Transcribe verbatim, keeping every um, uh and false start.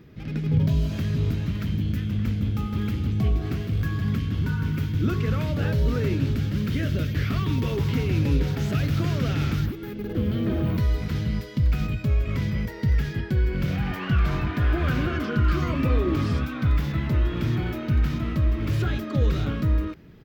Look at all that bling. You're the combo king. Saikola. one hundred combos.